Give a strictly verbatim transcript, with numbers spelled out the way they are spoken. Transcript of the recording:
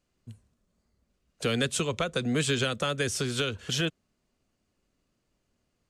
Tu es un naturopathe, moi j'entendais ça. Je... je...